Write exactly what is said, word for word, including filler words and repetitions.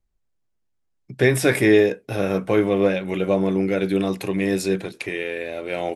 Pensa che eh, poi vabbè, volevamo allungare di un altro mese perché avevamo